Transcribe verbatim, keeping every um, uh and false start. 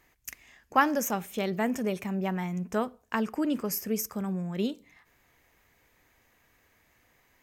Quando soffia il vento del cambiamento, alcuni costruiscono muri,